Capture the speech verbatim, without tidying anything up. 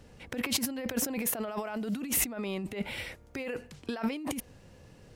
perché ci sono delle persone che stanno lavorando durissimamente per la venti